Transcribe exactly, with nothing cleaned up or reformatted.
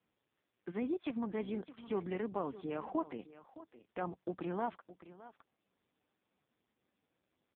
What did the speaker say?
Зайдите в магазин «Все для рыбалки и охоты». Там у прилавка